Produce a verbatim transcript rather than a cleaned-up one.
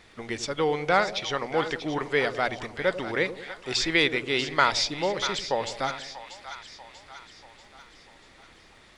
lunghezza d'onda, ci sono molte curve a varie temperature e si vede che il massimo si sposta